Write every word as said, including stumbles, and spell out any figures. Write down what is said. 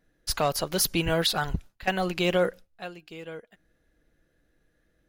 Mascots of the Spinners are Canaligator, Alligator, and